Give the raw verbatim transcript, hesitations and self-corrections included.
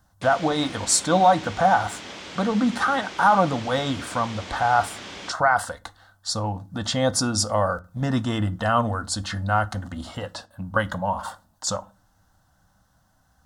That way it'll still light the path, but it'll be kind of out of the way from the path traffic. So the chances are mitigated downwards that you're not going to be hit and break them off. So